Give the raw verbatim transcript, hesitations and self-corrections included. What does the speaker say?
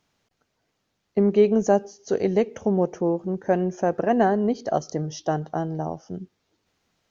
Im Gegensatz zu Elektromotoren können Verbrenner nicht aus dem Stand anlaufen.